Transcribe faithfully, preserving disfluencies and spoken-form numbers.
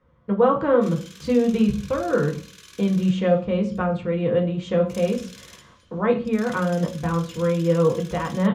Welcome to the third Indie Showcase, Bounce Radio Indie Showcase, right here on bounce radio dot net.